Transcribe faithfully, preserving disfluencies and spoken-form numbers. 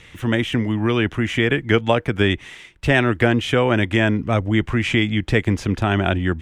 information. We really appreciate it. Good luck at the Tanner Gun Show. And again, uh, we appreciate you taking some time out of your